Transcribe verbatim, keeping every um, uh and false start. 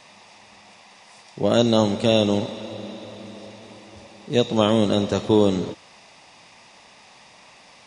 وأنهم كانوا يطمعون أن تكون